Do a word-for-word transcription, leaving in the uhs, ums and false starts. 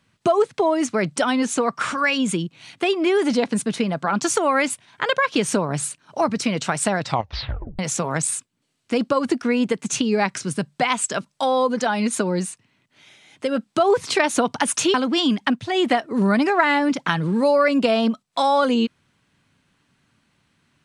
Both boys were dinosaur crazy. They knew the difference between a Brontosaurus and a Brachiosaurus, or between a Triceratops and a Dinosaurus. They both agreed that the T-Rex was the best of all the dinosaurs. They would both dress up as T Halloween and play the running around and roaring game all evening.